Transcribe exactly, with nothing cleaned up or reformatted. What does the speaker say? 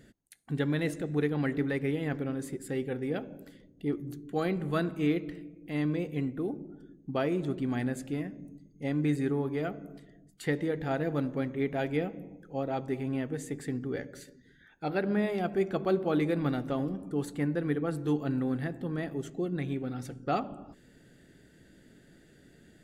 जब मैंने इसका पूरे का मल्टीप्लाई किया, यहाँ पे उन्होंने सही कर दिया कि point one eight M A into by जो कि माइनस के हैं, एम भी ज़ीरो हो गया, छः अठारह वन पॉइंट एट आ गया, और आप देखेंगे यहाँ पे सिक्स इंटू एक्स। अगर मैं यहाँ पे कपल पॉलीगन बनाता हूँ तो उसके अंदर मेरे पास दो अननोन है, तो मैं उसको नहीं बना सकता।